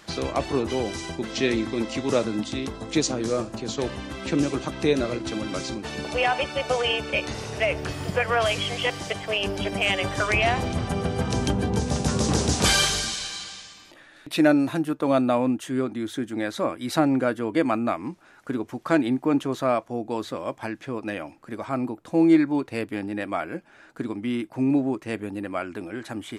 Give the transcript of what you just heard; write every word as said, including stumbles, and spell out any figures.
그래서 앞으로도 국제 이건 기구라든지 국제사회와 계속 협력을 확대해 나갈 점을 말씀을 드립니다. We obviously believe that good relationships between Japan and Korea. 지난 한 주 동안 나온 주요 뉴스 중에서 이산가족의 만남, 그리고 북한 인권조사 보고서 발표 내용, 그리고 한국 통일부 대변인의 말, 그리고 미 국무부 대변인의 말 등을 잠시